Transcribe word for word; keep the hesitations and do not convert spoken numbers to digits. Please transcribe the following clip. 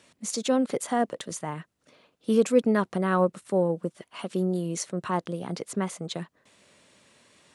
Mister John Fitzherbert was there. He had ridden up an hour before with heavy news from Padley and its messenger.